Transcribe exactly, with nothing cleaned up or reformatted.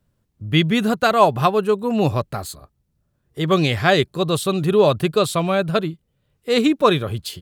ବିବିଧତାର ଅଭାବ ଯୋଗୁ ମୁଁ ହତାଶ ଏବଂ ଏହା ଏକ ଦଶନ୍ଧିରୁ ଅଧିକ ସମୟ ଧରି ଏହିପରି ରହିଛି।